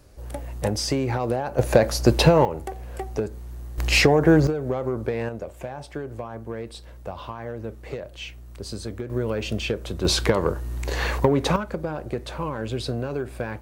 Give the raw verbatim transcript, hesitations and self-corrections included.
and see how that affects the tone. The shorter the rubber band, the faster it vibrates, the higher the pitch. This is a good relationship to discover. When we talk about guitars, there's another factor